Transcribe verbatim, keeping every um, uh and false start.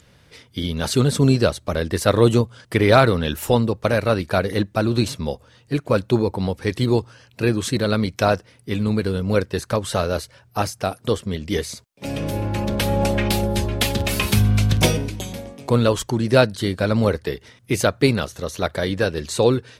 Y Naciones Unidas para el Desarrollo crearon el Fondo para Erradicar el Paludismo, el cual tuvo como objetivo reducir a la mitad el número de muertes causadas hasta dos mil diez. Con la oscuridad llega la muerte. Es apenas tras la caída del sol